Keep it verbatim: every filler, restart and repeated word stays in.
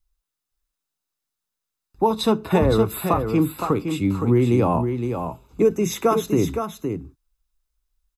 What a pair, what a of, pair fucking of fucking pricks you pricks really are. Really are. You're disgusting. You're disgusting.